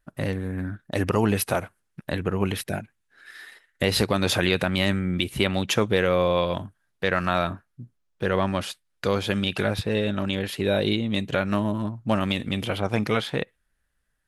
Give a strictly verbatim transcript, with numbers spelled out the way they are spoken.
El, el Brawl Star. El Brawl Star. Ese cuando salió también vicié mucho, pero, pero nada. Pero vamos, todos en mi clase, en la universidad y mientras no, bueno, mi- mientras hacen clase,